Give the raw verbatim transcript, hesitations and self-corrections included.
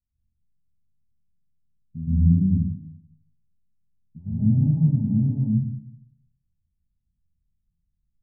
อืมอ๋อ